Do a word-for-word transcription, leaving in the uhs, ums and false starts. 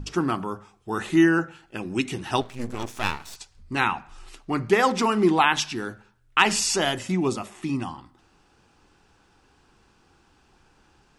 Just remember, we're here and we can help you go fast. Now, when Dale joined me last year, I said he was a phenom.